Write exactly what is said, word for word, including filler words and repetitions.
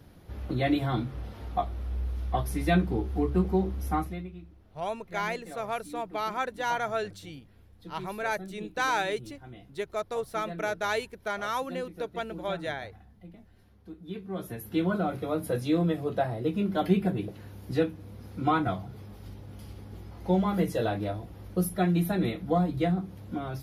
यानी हम ऑक्सीजन को ओ टू को सांस लेने की। हम काल्हि शहर से बाहर जा रहल छी आ हमरा चिंता अछि जे कतौ सांप्रदायिक तनाव ने उत्पन्न भ जाए। ठीक है, तो ये प्रोसेस केवल और केवल सजीवों में होता है, लेकिन कभी कभी जब मानव कोमा में चला गया हो, उस कंडीशन में वह यह